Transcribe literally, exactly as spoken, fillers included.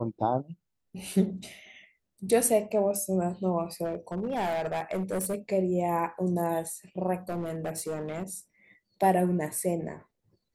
Contame. Yo sé que vos tenés negocio de comida, ¿verdad? Entonces quería unas recomendaciones para una cena.